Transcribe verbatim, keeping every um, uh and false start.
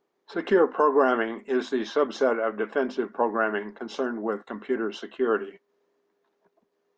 Secure programming is the subset of defensive programming concerned with computer security.